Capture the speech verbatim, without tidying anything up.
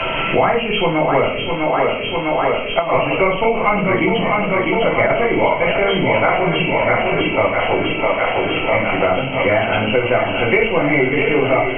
Why is this one not working? This one not working? This one not working? Oh, it's got a four hundred internet. Okay, I'll tell you what, let's go in here. That one's got, that one's got, that one's got, that one's got, empty balance. Yeah, and so that one. So this one here just fills up